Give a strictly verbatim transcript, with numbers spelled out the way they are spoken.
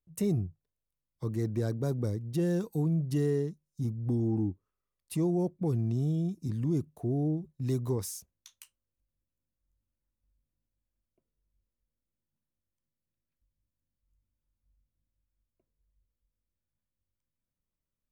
Plantain ọ̀gẹ̀dẹ̀ àgbagbà jẹ́ oúnjẹ ìgboro tí ó wọ́pọ̀ ní ìlú Èkó, Lagos.